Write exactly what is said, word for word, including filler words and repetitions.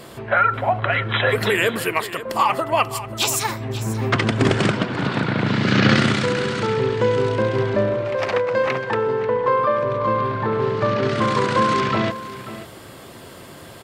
Help, for Pete's sake. Quickly, Ebbs, we must depart at once. Yes, sir. Yes, sir.